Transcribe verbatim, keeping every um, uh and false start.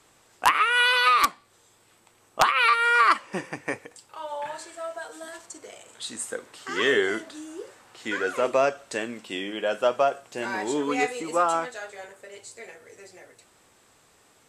Ah! Ah! Oh, she's all about love today. She's so cute. Hi, cute Hi. as a button, cute as a button. Gosh, Ooh, yes having, you is are. Is too much Adriana footage? They're never, there's never